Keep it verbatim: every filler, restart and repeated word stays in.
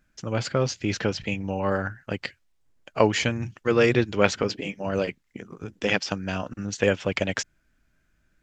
on the West Coast, the East Coast being more like ocean related, the West Coast being more like they have some mountains, they have like an ex